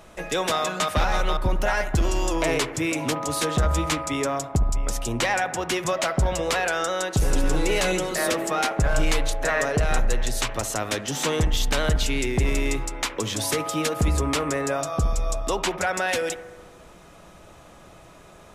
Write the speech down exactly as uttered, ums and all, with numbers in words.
Deu mal, fala no contrato. A P, no pulso eu já vivi pior, mas quem dera poder voltar como era antes. Dormia no sofá, ria de trabalhar, nada disso passava de um sonho distante. Hoje eu sei que eu fiz o meu melhor, louco pra maioria.